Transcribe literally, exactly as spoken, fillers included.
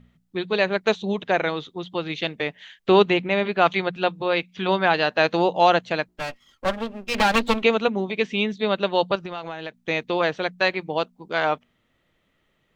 बिल्कुल ऐसा लगता है सूट कर रहे हैं उस उस पोजीशन पे। तो वो देखने में भी काफी मतलब वो एक फ्लो में आ जाता है, तो वो और अच्छा लगता है। और वो उनके गाने सुन के मतलब मूवी के सीन्स भी मतलब वापस दिमाग में आने लगते हैं, तो ऐसा लगता है कि बहुत